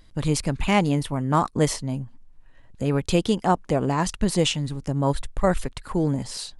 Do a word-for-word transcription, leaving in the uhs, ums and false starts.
But his companions were not listening. They were taking up their last positions with the most perfect coolness.